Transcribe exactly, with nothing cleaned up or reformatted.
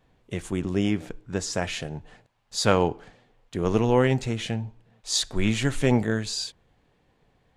if we leave the session. So do a little orientation, squeeze your fingers,